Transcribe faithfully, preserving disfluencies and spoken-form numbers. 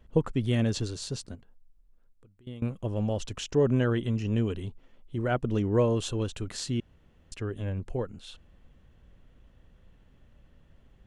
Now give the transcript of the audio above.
Hooke began as his assistant, but being of a most extraordinary ingenuity, he rapidly rose so as to exceed in importance.